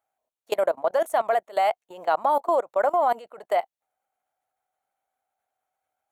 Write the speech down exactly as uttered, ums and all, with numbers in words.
என்னோட முதல் சம்பளத்துல எங்க அம்மாவுக்கு ஒரு புடவை வாங்கி கொடுத்த.